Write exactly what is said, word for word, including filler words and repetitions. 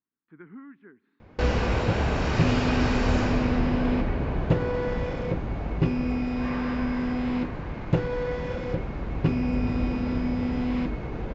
To the Hoosiers.